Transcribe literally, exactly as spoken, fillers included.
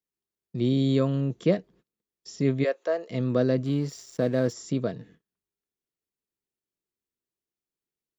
Lee Yong Kiat, Sylvia Tan and Balaji Sadasivan.